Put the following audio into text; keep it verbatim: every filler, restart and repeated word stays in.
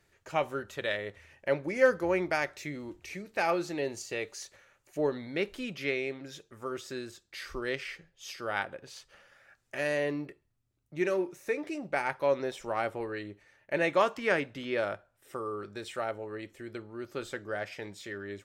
cover today. And we are going back to two thousand six for Mickie James versus Trish Stratus. And, you know, thinking back on this rivalry, and I got the idea for this rivalry through the Ruthless Aggression series,